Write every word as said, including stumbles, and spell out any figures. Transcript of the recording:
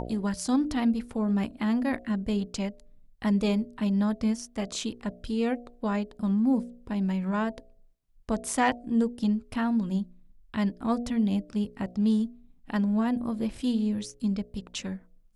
It was some time before my anger abated, and then I noticed that she appeared quite unmoved by my wrath, but sat looking calmly and alternately at me and one of the figures in the picture.